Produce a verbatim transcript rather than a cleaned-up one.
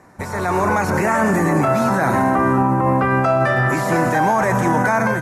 Es el amor más grande de mi vida. Y sin temor a equivocarme.